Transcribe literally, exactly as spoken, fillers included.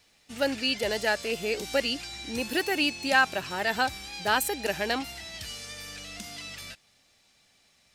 द्वन्द्वी जनजातेः उपरि निभृतरीत्या प्रहारः, दासग्रहणम्